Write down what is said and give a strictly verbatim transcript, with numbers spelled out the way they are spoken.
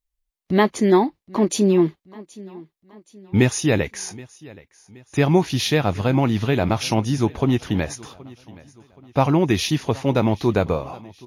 Maintenant, continuons. Merci Alex. Thermo Fisher a vraiment livré la marchandise au premier trimestre. Parlons des chiffres fondamentaux d'abord.